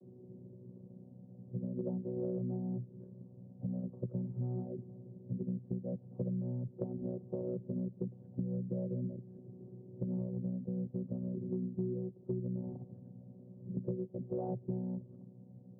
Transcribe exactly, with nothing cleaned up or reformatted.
You don't have to wear a mask. I'm going to click on hide. You can see that's put a mask on here for us and it's obscured that image. So now what we're going to do is we're going to reveal through the mask. Because it's a black mask.